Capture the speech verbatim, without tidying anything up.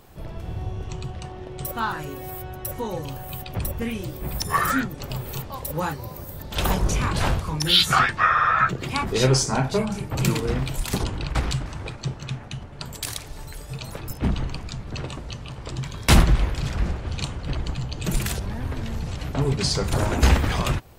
Five, four, three, two, one. Attack commencing. They have a sniper? No way. I would be so proud.